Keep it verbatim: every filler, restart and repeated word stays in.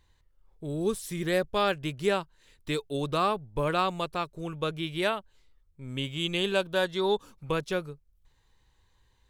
ओह् सिरै भार डिग्गेआ ते ओह्‌दा बड़ा मता खून बगी गेआ। मिगी नेईं लगदा जे ओह् बचग।